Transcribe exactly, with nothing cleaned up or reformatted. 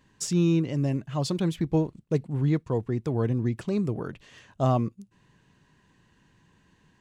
scene, and then how sometimes people like reappropriate the word and reclaim the word. Um,